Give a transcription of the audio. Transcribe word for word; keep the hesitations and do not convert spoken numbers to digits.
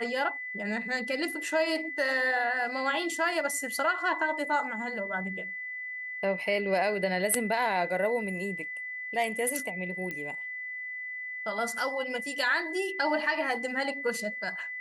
صغيرة يعني، احنا نكلفك شوية آه، مواعين شوية، بس بصراحة هتاخدي طقم حلو بعد كده. طب حلو قوي ده، انا لازم بقى اجربه من ايدك. لا انت لازم تعمليه لي بقى. خلاص، أول ما تيجي عندي أول حاجة هقدمها لك كشك بقى.